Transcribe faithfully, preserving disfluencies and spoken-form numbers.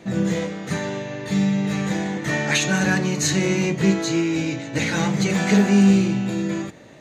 Až na hranici bytí nechám tě krví